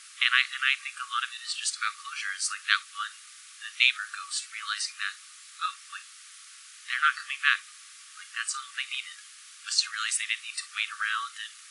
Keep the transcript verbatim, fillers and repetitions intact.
And I and I think a lot of it is just about closure. It's like that one, the neighbor ghost, realizing that, oh, like, they're not coming back. Like, that's all they needed, was to realize they didn't need to wait around and